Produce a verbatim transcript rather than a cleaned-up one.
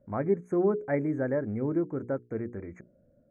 मागीर चवथ आयली जाल्यार नेवऱ्यो करतात तरेतरेच्यो.